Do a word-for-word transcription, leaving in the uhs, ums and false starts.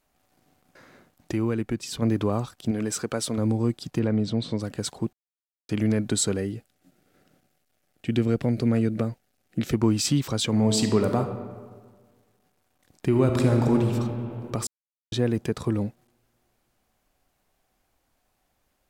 Théo a les petits soins d'Édouard, qui ne laisserait pas son amoureux quitter la maison sans un casse-croûte, ses lunettes de soleil. Tu devrais prendre ton maillot de bain. Il fait beau ici, il fera sûrement aussi beau là-bas. Théo a pris un gros livre, parce que le trajet allait être long.